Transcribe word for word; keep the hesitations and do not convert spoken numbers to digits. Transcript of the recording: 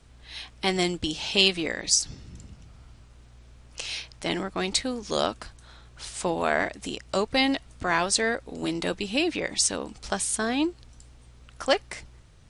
and then behaviors. Then we're going to look for the open browser window behavior. So plus sign, click,